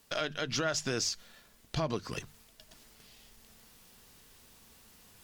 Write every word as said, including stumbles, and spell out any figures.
uh, address this publicly.